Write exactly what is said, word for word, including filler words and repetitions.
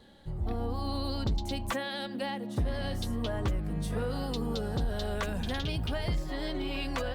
Oh, to take time, gotta trust who I let control. Got me questioning what